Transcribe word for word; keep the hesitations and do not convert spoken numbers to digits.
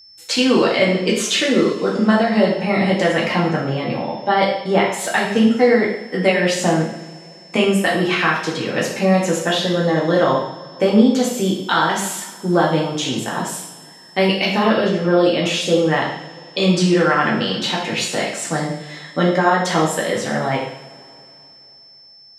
too. And it's true. Motherhood, parenthood doesn't come with a manual. But yes, I think there, there are some things that we have to do as parents, especially when they're little. They need to see us loving Jesus. I, I thought it was really interesting that in Deuteronomy chapter six, when, when God tells the Israelite,